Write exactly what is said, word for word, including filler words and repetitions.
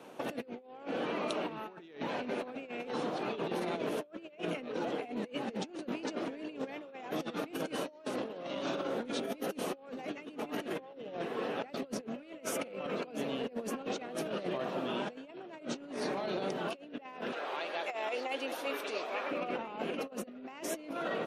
after the war uh, in forty-eight, forty-eight, and, and the Jews of Egypt really ran away after the fifty-fourth war, which fifty-four, nineteen fifty-four war. That was a real escape because there was no chance for them. The Yemenite Jews came back uh, in nineteen fifty. Uh, it was a massive